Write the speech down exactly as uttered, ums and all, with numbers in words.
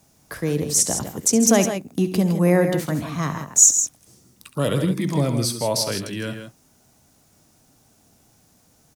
creative stuff. It seems like you can wear different hats. Right. I think people have this false idea